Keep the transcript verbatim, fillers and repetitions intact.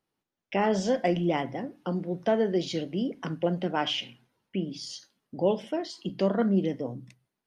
Casa aïllada envoltada de jardí amb planta baixa, pis, golfes i torre mirador.